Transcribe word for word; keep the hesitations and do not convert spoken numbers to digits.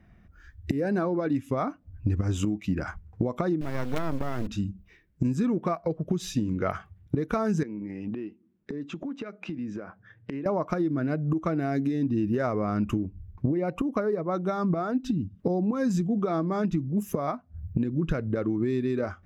era nabo balifa ne bazuukira. Wakayima yagamba nti nziruka okukusinga, leka nze ŋŋende. Ekiku kyakkiriza era Wakayima n'adduka n'agenda eri abantu. Bwe yatuukayo yabagamba nti omwezi gugamba nti gufa ne gutadda lubeerera.